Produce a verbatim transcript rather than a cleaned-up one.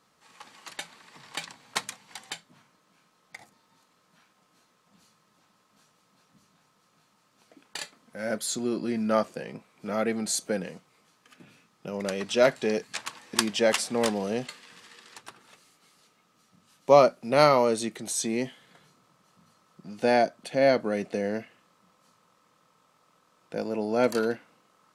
Absolutely nothing. Not even spinning. Now when I eject it, it ejects normally. But now, as you can see, that tab right there, that little lever